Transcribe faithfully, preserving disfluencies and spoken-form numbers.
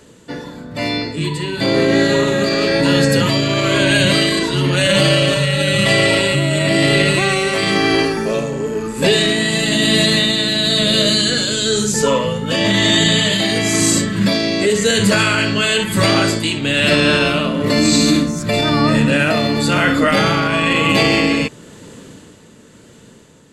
He took the stars away. Oh, this, oh, this is the time when Frosty melts and elves are crying.